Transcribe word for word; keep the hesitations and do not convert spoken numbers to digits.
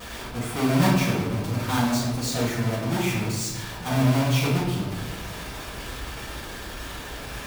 would fall naturally into the hands of the social revolutionists and the Mensheviki.